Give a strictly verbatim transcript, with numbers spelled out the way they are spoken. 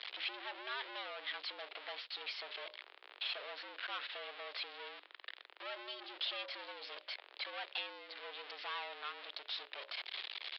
If you have not known how to make the best use of it, if it wasn't profitable to you, what made you care to lose it? To what end would you desire longer to keep it?